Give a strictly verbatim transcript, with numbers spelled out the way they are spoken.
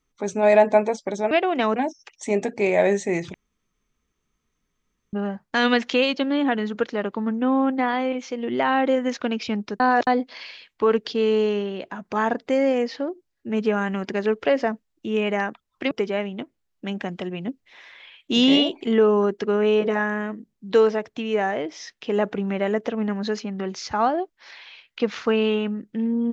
pues no eran tantas personas, Pero una hora. siento que a veces se disfruta. Nada. Además que ellos me dejaron súper claro como no, nada de celulares, desconexión total, porque aparte de eso me llevaban otra sorpresa y era primero botella de vino, me encanta el vino, ¿Ok? y lo otro era dos actividades, que la primera la terminamos haciendo el sábado, que fue mm,